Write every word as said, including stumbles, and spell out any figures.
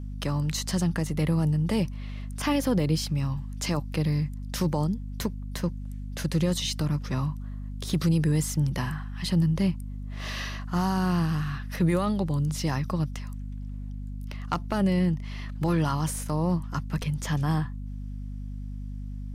겸 주차장까지 내려갔는데 차에서 내리시며 제 어깨를 두 번 툭툭 두드려 주시더라고요. 기분이 묘했습니다 하셨는데 아, 그 묘한 거 뭔지 알 것 같아요. 아빠는 뭘 나왔어? 아빠 괜찮아?